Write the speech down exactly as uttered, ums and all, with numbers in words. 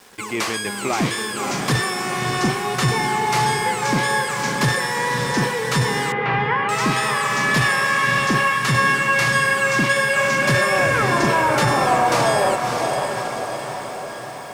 Giving the flight.